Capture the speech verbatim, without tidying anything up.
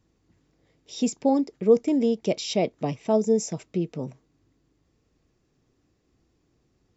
his poems routinely get shared by thousands of people.